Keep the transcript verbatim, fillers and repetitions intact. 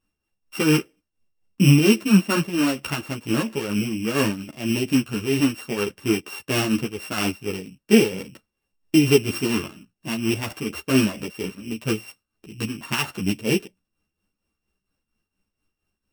So making something like Constantinople a new Rome and making provisions for it to expand to the size that it did is a decision. And we have to explain that decision because it didn't have to be taken.